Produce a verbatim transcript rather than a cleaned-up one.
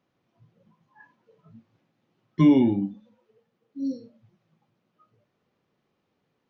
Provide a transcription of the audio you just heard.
Boo!